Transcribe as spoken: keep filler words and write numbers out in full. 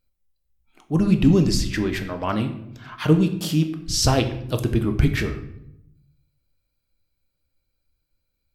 What do we do in this situation, Armani? How do we keep sight of the bigger picture?